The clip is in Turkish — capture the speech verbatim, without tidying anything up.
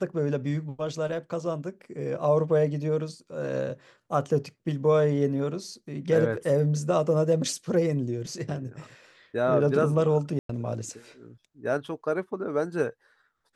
böyle büyük maçlar hep kazandık. Ee, Avrupa'ya gidiyoruz. Ee, Atletik Bilbao'yu yeniyoruz. Ee, gelip Evet. evimizde Adana Demirspor'a yeniliyoruz yani. Ya Öyle biraz durumlar oldu yani maalesef. yani çok garip oluyor bence.